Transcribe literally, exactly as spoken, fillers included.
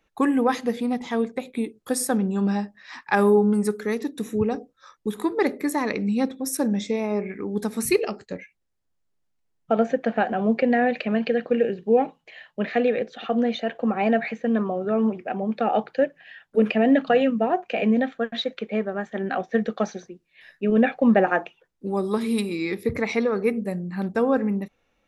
كل واحدة فينا تحاول تحكي قصة من يومها أو من ذكريات الطفولة، وتكون مركزة على إن هي توصل مشاعر وتفاصيل أكتر. خلاص اتفقنا، ممكن نعمل كمان كده كل اسبوع، ونخلي بقية صحابنا يشاركوا معانا بحيث ان الموضوع يبقى ممتع اكتر. وكمان نقيم بعض كأننا في ورشة كتابة مثلا او سرد قصصي، ونحكم بالعدل. والله فكرة حلوة جدا، هنطور من